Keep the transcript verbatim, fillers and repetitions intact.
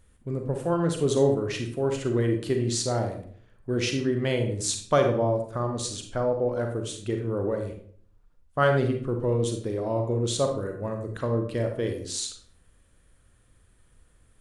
When the performance was over, she forced her way to Kitty's side, where she remained in spite of all Thomas's palpable efforts to get her away. Finally, he proposed that they all go to supper at one of the colored cafes.